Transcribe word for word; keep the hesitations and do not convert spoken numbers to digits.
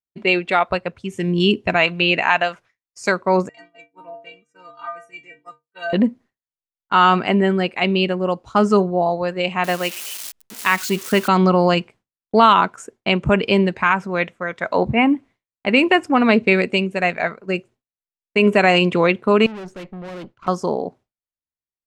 they would drop like a piece of meat that I made out of circles and like little things. So obviously it didn't look good. Um, and then like I made a little puzzle wall where they had to like actually click on little like blocks and put in the password for it to open. I think that's one of my favorite things that I've ever like things that I enjoyed coding was like more like puzzle